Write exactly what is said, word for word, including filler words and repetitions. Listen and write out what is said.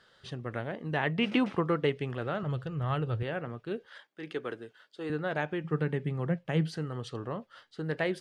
பண்றாங்க. இந்த அடிட்டிவ் புரோட்டோடைப்பிங்ல தான் நமக்கு நாலு வகையா நமக்கு பிரிக்கப்படுது. ஸோ இதுதான் ரேபிட் புரோட்டோடைப்பிங்கோட டைப்ஸ்ன்னு நம்ம சொல்றோம். ஸோ இந்த டைப்ஸ்